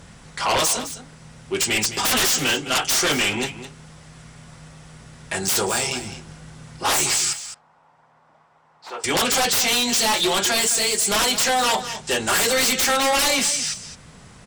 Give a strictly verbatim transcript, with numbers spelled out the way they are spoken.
Kalasa, which means punishment, not trimming. And Zoaim, life. So if you want to try to change that, you want to try to say it's not eternal, then neither is eternal life.